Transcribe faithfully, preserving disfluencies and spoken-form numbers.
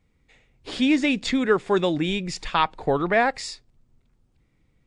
He's a tutor for the league's top quarterbacks.